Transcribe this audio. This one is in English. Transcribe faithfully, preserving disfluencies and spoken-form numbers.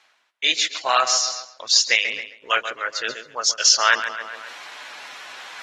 Each class of steam locomotive was assigned an engine.